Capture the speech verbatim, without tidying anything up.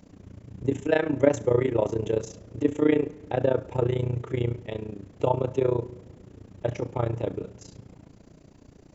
Difflam Raspberry Lozenges, Differin Adapalene Cream, and Dhamotil Atropine Tablets.